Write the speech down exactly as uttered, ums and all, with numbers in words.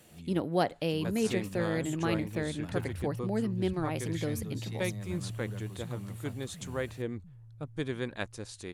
you know, what a major third and a minor third and a perfect fourth, more than memorizing those intervals. Beg the inspector to have the goodness to write him a bit of an attestation.